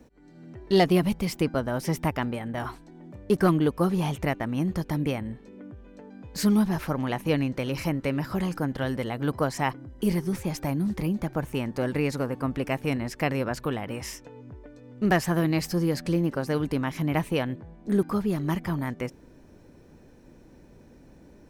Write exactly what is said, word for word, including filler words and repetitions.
La diabetes tipo dos está cambiando, y con Glucovia el tratamiento también. Su nueva formulación inteligente mejora el control de la glucosa y reduce hasta en un treinta por ciento el riesgo de complicaciones cardiovasculares. Basado en estudios clínicos de última generación, Glucovia marca un antes